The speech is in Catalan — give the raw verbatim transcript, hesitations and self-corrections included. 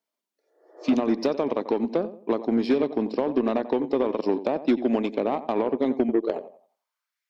Finalitzat el recompte, la Comissió de Control donarà compte del resultat i ho comunicarà a l'òrgan convocant.